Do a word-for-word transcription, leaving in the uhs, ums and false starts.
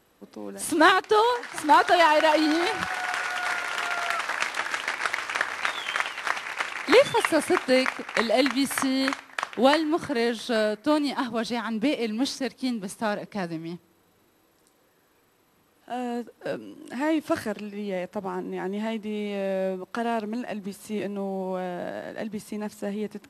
بطولة. سمعتوا؟ سمعتوا يا عراقيين؟ ليه خصصتك ال بي سي والمخرج توني أهوجي عن باقي المشتركين بستار أكاديمي؟ آه هاي فخر لي طبعا، يعني هيدي قرار من ال بي سي انه ال بي سي نفسها هي